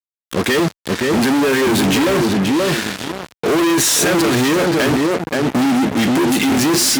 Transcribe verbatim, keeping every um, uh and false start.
Okay? Okay? In the middle here is a G, is a G. All is centered here, and, here, and we, we put in this